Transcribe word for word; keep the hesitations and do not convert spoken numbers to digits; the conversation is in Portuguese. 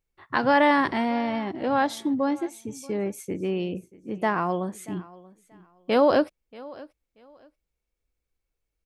Agora, é, eu acho um bom exercício esse de, de dar aula, assim. Eu, eu